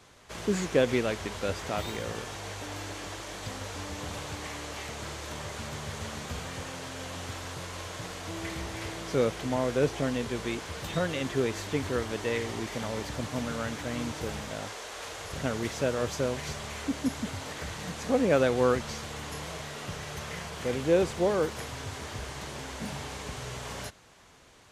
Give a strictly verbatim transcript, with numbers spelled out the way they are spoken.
This has got to be like the best topic ever. So if tomorrow does turn into be turn into a stinker of a day, we can always come home and run trains and uh, kind of reset ourselves. It's funny how that works, but it does work.